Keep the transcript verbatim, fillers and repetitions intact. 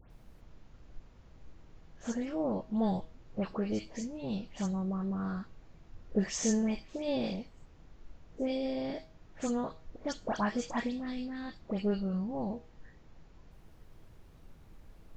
それをもう翌日にそのまま薄めて、で、そのちょっと味足りないなって部分を